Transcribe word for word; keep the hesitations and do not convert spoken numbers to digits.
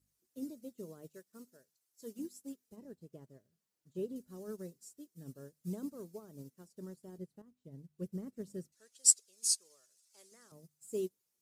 Individualize your comfort so you sleep better together. J D Power ranked Sleep Number number one in customer satisfaction with mattresses purchased in-store. And now, save